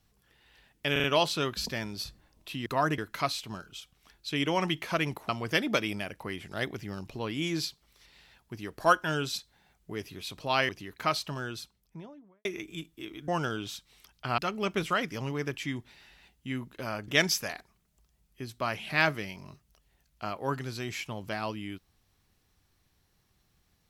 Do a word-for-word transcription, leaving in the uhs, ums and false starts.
And it also extends to your guarding your customers. So you don't want to be cutting with anybody in that equation, right? With your employees, with your partners, with your supplier, with your customers. And the only way, corners, uh, Doug Lip is right. The only way that you, you uh, against that is by having uh, organizational values.